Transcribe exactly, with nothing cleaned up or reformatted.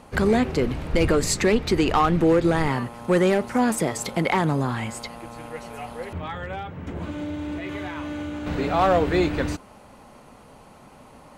Collected, they go straight to the onboard lab, where they are processed and analyzed. Fire it up. Take it out. The R O V can...